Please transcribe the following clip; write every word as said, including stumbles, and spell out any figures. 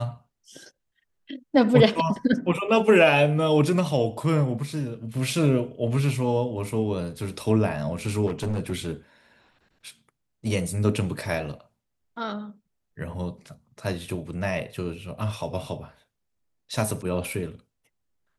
那不然，我说那不然呢？我真的好困，我不是不是我不是说我说我就是偷懒，我是说我真的就是眼睛都睁不开了。啊，然后他他就无奈，就是说啊，好吧好吧，下次不要睡了。